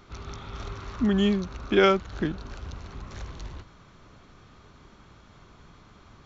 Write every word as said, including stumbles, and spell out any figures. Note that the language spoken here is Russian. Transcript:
мне пяткой